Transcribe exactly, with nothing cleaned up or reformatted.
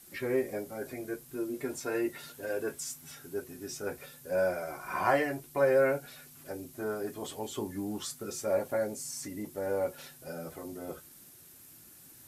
luxury, and I think that uh, we can say uh, that's, that it is a uh, high-end player, and uh, it was also used as a reference C D player uh, from the